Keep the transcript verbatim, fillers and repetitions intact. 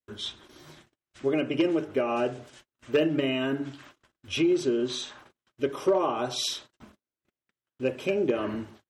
We're going to begin with God, then man, Jesus, the cross, the kingdom,